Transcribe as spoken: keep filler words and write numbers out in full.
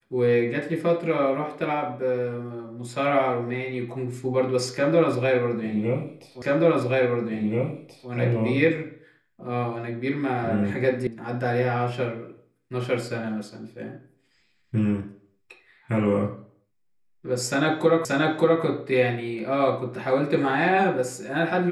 وجات لي فترة رحت ألعب آه، مصارعة روماني وكونغ فو برضه، بس الكلام ده وأنا صغير برضه يعني. بجد. الكلام ده وأنا صغير برضه يعني. بجد وأنا حلو أوي. كبير. اه وأنا كبير ما مم. الحاجات دي عدى عليها عشر اتناشر سنة مثلا، فاهم. مم. حلو أوي. بس أنا الكورة بس أنا الكورة كنت يعني اه كنت حاولت معاها، بس أنا لحد